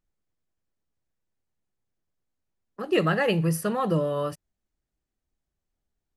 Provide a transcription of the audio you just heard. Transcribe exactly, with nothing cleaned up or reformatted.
Oddio, magari in questo modo